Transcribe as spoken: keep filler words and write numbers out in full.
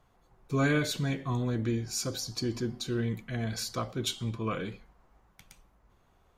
Players may only be substituted during a stoppage in play.